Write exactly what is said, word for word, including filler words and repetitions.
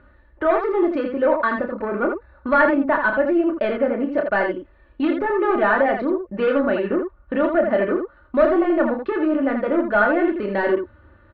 ట్రోజనుల చేతిలో అంతకు పూర్వం వారింత అపజయం ఎరగరని చెప్పాలి. యుద్ధంలో రారాజు, దేవమయుడు, రూపధరుడు మొదలైన ముఖ్య వీరులందరూ గాయాలు తిన్నారు.